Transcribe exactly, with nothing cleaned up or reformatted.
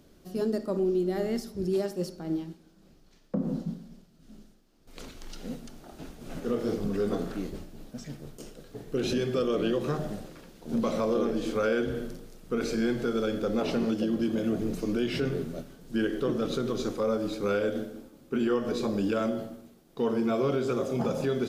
de Comunidades Judías de España. Gracias, Manuela. Presidenta de La Rioja, embajadora de Israel, presidente de la International Yehudi Menuhin Foundation, director del Centro Sefarad de Israel, prior de San Millán, coordinadores de la Fundación de